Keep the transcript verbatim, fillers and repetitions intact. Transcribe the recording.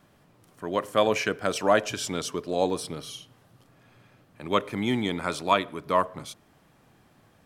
For what fellowship has righteousness with lawlessness? And what communion has light with darkness?